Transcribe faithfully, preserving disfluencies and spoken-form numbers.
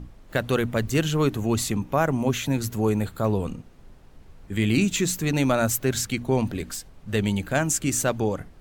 который поддерживает восемь пар мощных сдвоенных колонн. Величественный монастырский комплекс, Доминиканский собор,